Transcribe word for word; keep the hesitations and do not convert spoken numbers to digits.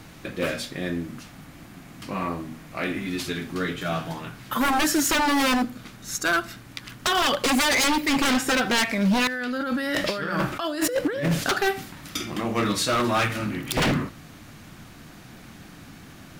a desk, and um, I, he just did a great job on it. Oh, this is some of the stuff. Oh, is there anything kind of set up back in here a little bit? Or sure. No? Oh, is it really? Yeah. Okay. I don't know what it'll sound like on your camera.